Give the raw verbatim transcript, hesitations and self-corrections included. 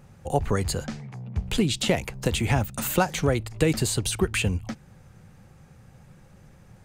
Operator, please check that you have a flat rate data subscription